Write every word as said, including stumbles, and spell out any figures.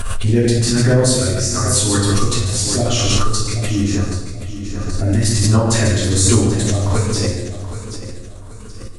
He looked into the girl's face and saw it put in a slush of utter confusion. And this did not tend to restore his tranquility.